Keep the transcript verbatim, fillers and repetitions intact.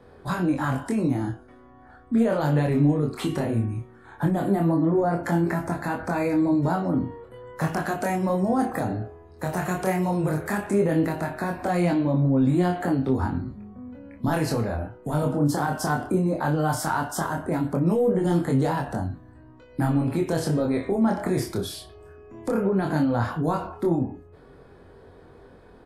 Wah, ini artinya biarlah dari mulut kita ini hendaknya mengeluarkan kata-kata yang membangun, kata-kata yang menguatkan, kata-kata yang memberkati, dan kata-kata yang memuliakan Tuhan. Mari saudara, walaupun saat-saat ini adalah saat-saat yang penuh dengan kejahatan, namun kita sebagai umat Kristus, pergunakanlah waktu